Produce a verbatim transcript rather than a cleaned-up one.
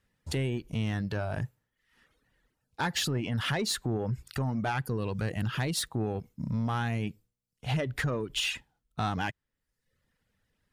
state. And uh, actually in high school, going back a little bit, in high school, my head coach, um,